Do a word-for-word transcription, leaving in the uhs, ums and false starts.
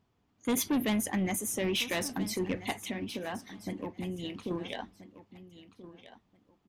This prevents unnecessary stress onto your pet tarantula when opening the enclosure.